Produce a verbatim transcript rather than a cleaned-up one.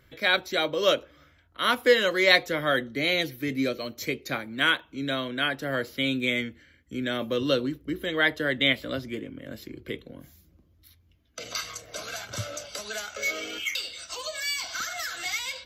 Cap to y'all, but look, I'm finna react to her dance videos on TikTok. Not, you know, not to her singing, you know, but look, we, we finna react to her dancing. Let's get it, man. Let's see, pick one.